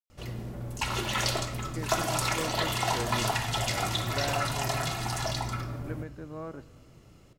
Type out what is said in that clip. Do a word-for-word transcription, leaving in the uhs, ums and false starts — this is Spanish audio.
Simplemente no